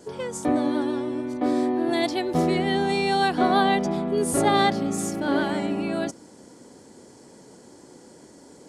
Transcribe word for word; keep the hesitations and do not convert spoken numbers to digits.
His love, let him fill your heart and satisfy